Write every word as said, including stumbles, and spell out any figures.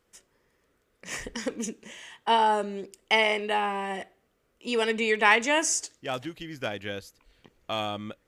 um, and uh, you want to do your digest? Yeah, I'll do Kiwi's digest. Um,